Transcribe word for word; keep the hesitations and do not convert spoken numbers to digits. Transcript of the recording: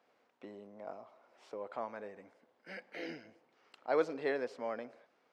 being uh, so accommodating. I wasn't here this morning.